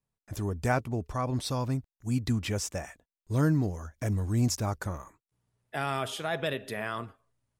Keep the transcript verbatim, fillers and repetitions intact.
And through adaptable problem solving, we do just that. Learn more at marines dot com. Uh, should I bet it down?